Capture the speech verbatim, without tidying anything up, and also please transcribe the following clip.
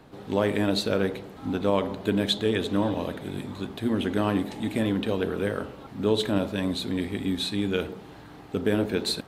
Light anesthetic, the dog the next day is normal. Like the, the tumors are gone, you, you can't even tell they were there. Those kind of things, when you, you see the, the benefits.